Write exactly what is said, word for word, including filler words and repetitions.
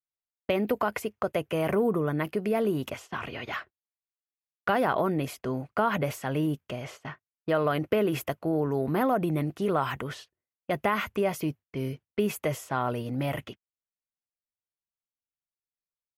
Pentukaksikko tekee ruudulla näkyviä liikesarjoja. Kaja onnistuu kahdessa liikkeessä, jolloin pelistä kuuluu melodinen kilahdus ja tähtiä syttyy pistesaaliin merkiksi.